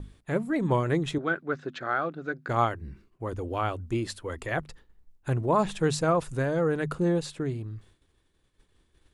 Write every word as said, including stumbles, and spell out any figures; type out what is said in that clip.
Every morning she went with the child to the garden where the wild beasts were kept, and washed herself there in a clear stream.